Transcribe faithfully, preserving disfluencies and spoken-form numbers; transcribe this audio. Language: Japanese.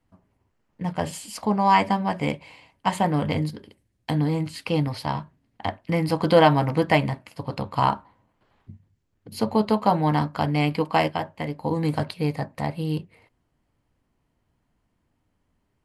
なんか、この間まで朝の連続、あの エヌエイチケー のさ、あ連続ドラマの舞台になったとことか、そことかもなんかね、魚介があったり、こう、海が綺麗だったり、